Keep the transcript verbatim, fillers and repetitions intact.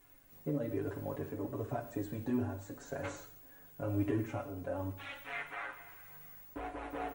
It may be a little more difficult, but the fact is we do have success and we do track them down.